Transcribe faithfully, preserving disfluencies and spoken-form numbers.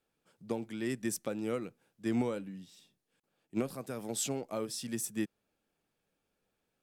d'anglais, d'espagnol, des mots à lui. Une autre intervention a aussi laissé des